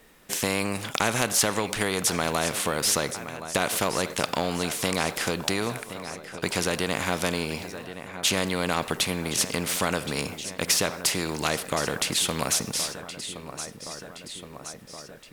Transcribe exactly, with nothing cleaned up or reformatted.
thing. I've had several periods in my life where it's like that felt like the only thing I could do because I didn't have any genuine opportunities in front of me except to lifeguard or teach swim lessons.